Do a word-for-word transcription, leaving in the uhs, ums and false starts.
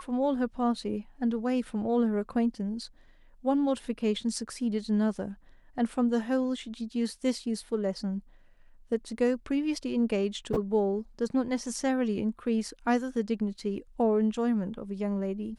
from all her party and away from all her acquaintance, one mortification succeeded another, and from the whole she deduced this useful lesson, that to go previously engaged to a ball does not necessarily increase either the dignity or enjoyment of a young lady.